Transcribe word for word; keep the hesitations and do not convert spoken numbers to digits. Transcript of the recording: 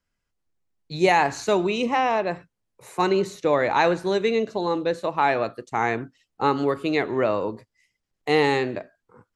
Yeah, so we had a funny story. I was living in Columbus, Ohio at the time, um, working at Rogue, and